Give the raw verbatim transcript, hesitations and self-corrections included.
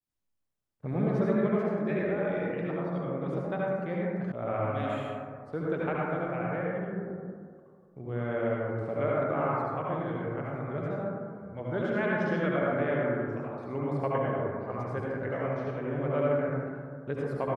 المهم يا صديقي، وانا في ابتدائي بقى ايه اللي حصل؟ المدرسه بتاعتي كانت ماشي. وصلت لحد تالتة اعدادي و- واتفرقت بقى عن صحابي اللي معايا في المدرسه. ما فضلش معايا غير الشله بقى اللي هي اللي اللي هم اصحابي، بقى خمسه سته كده، هم الشله اللي هم ده اللي كان لسه اصحابي